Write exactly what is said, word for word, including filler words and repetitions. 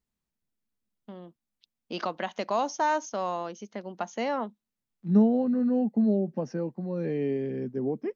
Mm. ¿Y compraste cosas o hiciste algún paseo? No, no, no, como paseo como de, de bote.